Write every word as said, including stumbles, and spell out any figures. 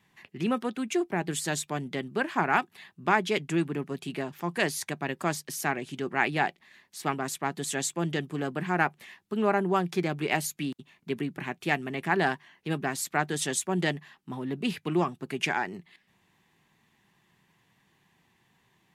lima puluh tujuh peratus responden berharap bajet dua ribu dua puluh tiga fokus kepada kos sara hidup rakyat. sembilan belas peratus responden pula berharap pengeluaran wang K W S P diberi perhatian, manakala lima belas peratus responden mahu lebih peluang pekerjaan.